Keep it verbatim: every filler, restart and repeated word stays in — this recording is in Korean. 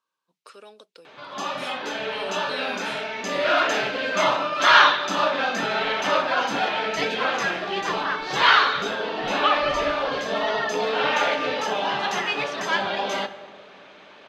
어 그런 것도 있고 아 오늘